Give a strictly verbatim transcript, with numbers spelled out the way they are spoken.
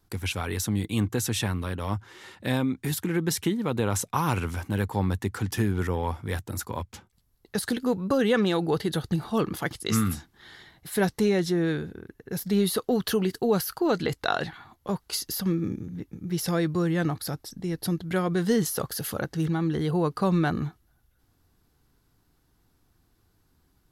för Sverige som ju inte är så kända idag. Hur skulle du beskriva deras arv när det kommer till kultur och vetenskap? Jag skulle gå, börja med att gå till Drottningholm faktiskt. Mm. För att det är ju, alltså det är ju så otroligt åskådligt där. Och som vi sa i början också, att det är ett sånt bra bevis också för att vill man bli ihågkommen